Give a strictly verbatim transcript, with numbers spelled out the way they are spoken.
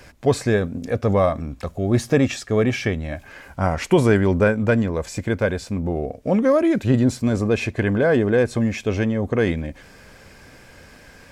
После этого такого исторического решения, что заявил Данилов, секретарь эс эн бэ о? Он говорит, единственной задачей Кремля является уничтожение Украины.